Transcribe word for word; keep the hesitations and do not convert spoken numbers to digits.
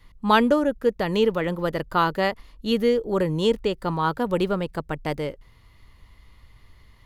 மண்டோருக்கு தண்ணீர் வழங்குவதற்காக இது ஒரு நீர்த்தேக்கமாக வடிவமைக்கப்பட்டது.